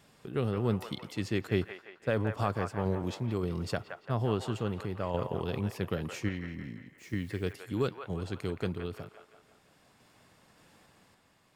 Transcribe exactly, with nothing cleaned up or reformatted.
有任何的问题，其实也可以在 Apple Podcast 帮我五星留言一下。那或者是说，你可以到我的 Instagram 去去这个提问，或者是给我更多的反馈。